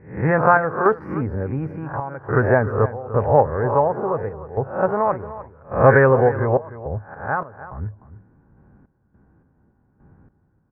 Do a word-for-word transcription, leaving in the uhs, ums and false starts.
The entire first season of E C Comics Presents The Vault of Horror is also available as an audio. Available through Amazon,